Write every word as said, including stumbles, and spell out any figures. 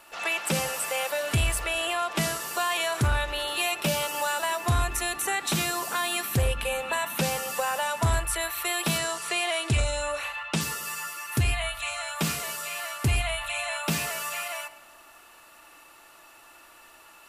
Pretense never leaves me. You're blue, why you harm me again? While I want to touch you, are you faking, my friend? While I want to feel you, feeling you, feeling you, feeling you.